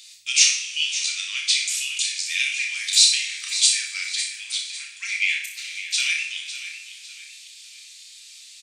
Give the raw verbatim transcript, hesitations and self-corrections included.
The trouble was, in the nineteen forties, the only way to speak across the Atlantic was by radio. So England,